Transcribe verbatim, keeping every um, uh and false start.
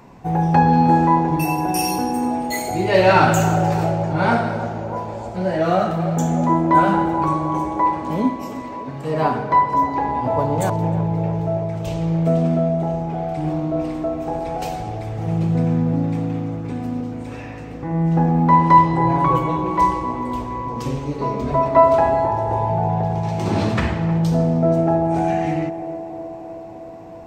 Đi dậy à? Hả? Nó dậy rồi? Hả? Ừ? Dậy nào? Một con nhé.